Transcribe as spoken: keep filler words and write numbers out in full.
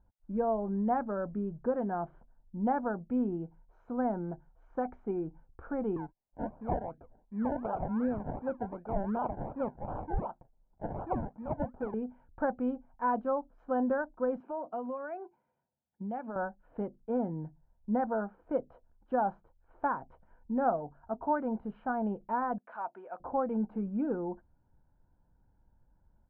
You'll never be good enough, never be slim, sexy, pretty, athletic, never a mere slip of a girl, not a slip, slip, slip, never pretty, preppy, agile, slender, graceful, alluring, never fit in, never fit, just fat. No, according to shiny ad copy, according to you,